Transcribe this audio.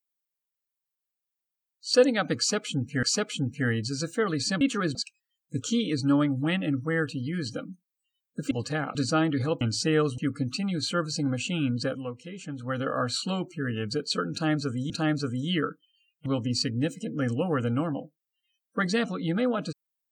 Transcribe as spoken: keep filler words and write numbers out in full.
Setting up exception, per exception periods is a fairly simple feature. The key is knowing when and where to use them. The feature tab is designed to help in sales to continue servicing machines at locations where there are slow periods at certain times of the times of the year will be significantly lower than normal. For example, you may want to